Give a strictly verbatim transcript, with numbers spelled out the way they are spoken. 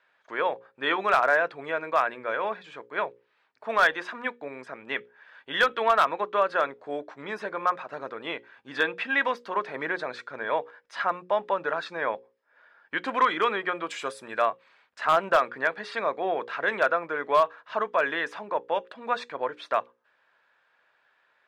고요. 내용을 알아야 동의하는 거 아닌가요? 해주셨고요. 콩 아이디 삼육공삼님, 일 년 동안 아무것도 하지 않고 국민 세금만 받아가더니 이젠 필리버스터로 대미를 장식하네요. 참 뻔뻔들 하시네요. 유튜브로 이런 의견도 주셨습니다. 자한당 그냥 패싱하고 다른 야당들과 하루빨리 선거법 통과시켜버립시다.